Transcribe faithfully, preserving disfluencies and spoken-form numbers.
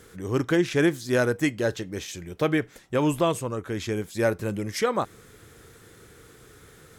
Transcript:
Hırkayı Şerif ziyareti gerçekleştiriliyor. Tabi Yavuz'dan sonra Hırkayı Şerif ziyaretine dönüşüyor ama